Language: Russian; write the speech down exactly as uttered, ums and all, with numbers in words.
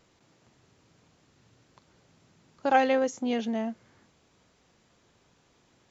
королева снежная